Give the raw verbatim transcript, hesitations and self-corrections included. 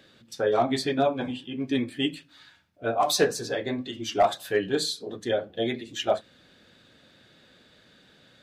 zwei Jahren gesehen haben, nämlich eben den Krieg äh, abseits des eigentlichen Schlachtfeldes oder der eigentlichen Schlacht.